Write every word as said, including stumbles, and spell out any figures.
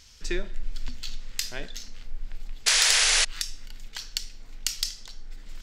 two, right?